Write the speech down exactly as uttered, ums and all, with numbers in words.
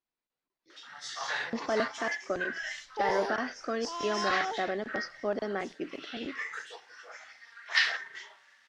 مخالفت کنید، جر و بحث کنید یا مؤدبانه بازخورد منفی بدهید.